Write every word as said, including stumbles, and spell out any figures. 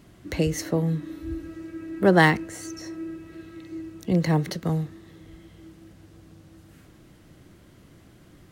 peaceful, relaxed, and comfortable.